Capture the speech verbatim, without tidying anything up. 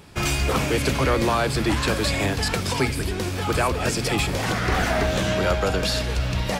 We have to put our lives into each other's hands completely, without hesitation. We are brothers.